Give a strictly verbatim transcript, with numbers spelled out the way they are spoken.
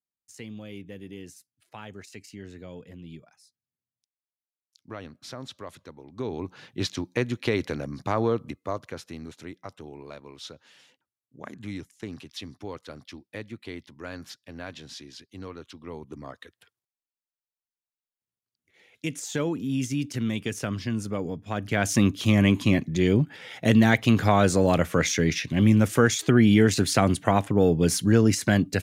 same way that it is five or six years ago in the U S. Brian, Sounds Profitable goal is to educate and empower the podcast industry at all levels. Why do you think it's important to educate brands and agencies in order to grow the market? It's so easy to make assumptions about what podcasting can and can't do, and that can cause a lot of frustration. I mean, the first three years of Sounds Profitable was really spent